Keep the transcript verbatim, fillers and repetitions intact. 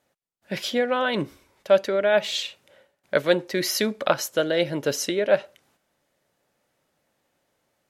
A Chiaráin, tá tú ar ais, a bhain tú súp as do léitheanta saoire?